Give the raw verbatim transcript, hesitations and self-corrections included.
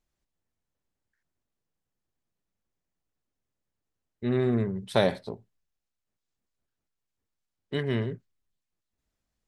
Hum, certo. Uhum.